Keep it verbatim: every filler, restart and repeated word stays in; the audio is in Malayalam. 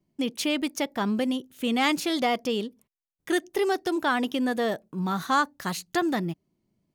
നിക്ഷേപിച്ച കമ്പനി ഫിനാൻഷ്യൽ ഡാറ്റയിൽ കൃത്രിമത്വം കാണിക്കുന്നത് മഹാകഷ്ടം തന്നെ.